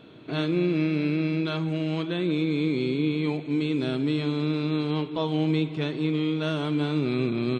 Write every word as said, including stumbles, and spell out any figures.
أنه لن يؤمن من قومك إلا من